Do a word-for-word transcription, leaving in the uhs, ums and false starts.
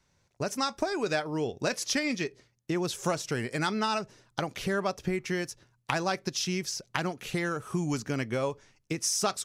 Let's not play with that rule. Let's change it. It was frustrating. And I'm not, a, I don't care about the Patriots. I like the Chiefs. I don't care who was going to go. It sucks